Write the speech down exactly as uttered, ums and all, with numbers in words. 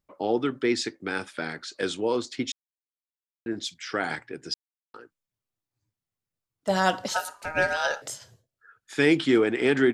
all their basic math facts, as well as teach and subtract at the same time. That is brilliant. Thank you. And Andrea,